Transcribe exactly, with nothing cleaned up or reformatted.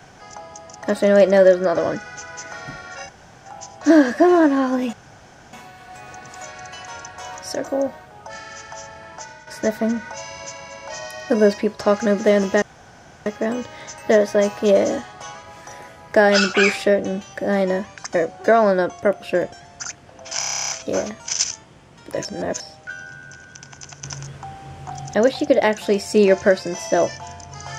Actually, wait, no, there's another one. Oh, come on, Holly. Circle. Sniffing. Look at those people talking over there in the back background. There's like, yeah. Guy in a blue shirt and guy in a, or girl in a purple shirt. Yeah. But there's some nerfs. I wish you could actually see your person's self.